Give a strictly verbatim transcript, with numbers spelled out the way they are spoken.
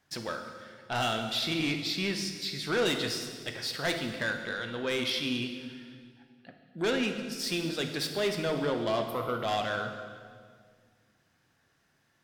to work. Um, she she's she's really just like a striking character in the way she really seems like displays no real love for her daughter.